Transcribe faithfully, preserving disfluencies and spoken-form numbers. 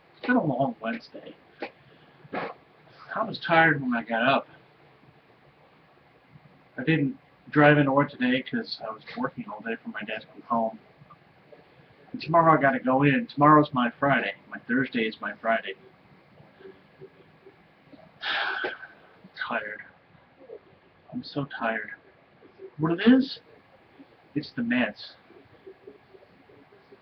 It's been a long Wednesday. I was tired when I got up. I didn't drive into work today because I was working all day from my desk from home. And tomorrow I got to go in. Tomorrow's my Friday. My Thursday is my Friday. Tired. I'm so tired. What it is? It's the meds.